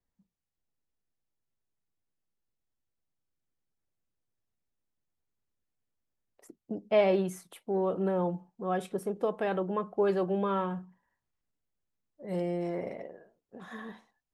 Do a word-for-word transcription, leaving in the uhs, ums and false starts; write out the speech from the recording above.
É isso, tipo, não. Eu acho que eu sempre tô apoiada a alguma coisa, alguma. é,